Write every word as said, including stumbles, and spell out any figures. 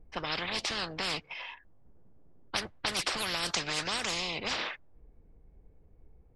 말을 해주는데, 아니, 아니, 그걸 나한테 왜 말해?